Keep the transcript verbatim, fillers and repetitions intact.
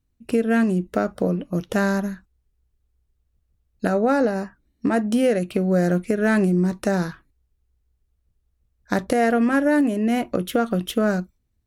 ki rangi papul otara lawala ma dyere ki wero ki rangi matar atero ma rangine ocwak ocwak